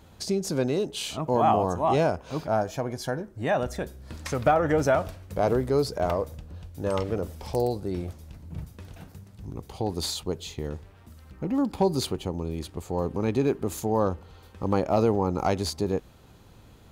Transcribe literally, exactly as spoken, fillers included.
sixteenths of an inch oh, or wow, more. That's a lot. Yeah. Okay. Uh, shall we get started? Yeah, let's go. So battery goes out. Battery goes out. Now I'm gonna pull the. I'm gonna pull the switch here. I've never pulled the switch on one of these before. When I did it before on my other one, I just did it